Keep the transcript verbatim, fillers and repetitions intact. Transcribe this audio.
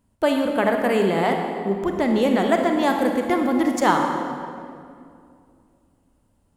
பையூர் கடற்கரையில உப்பு தண்ணிய நல்ல தண்ணி ஆக்குற திட்டம் வந்துடுச்சா?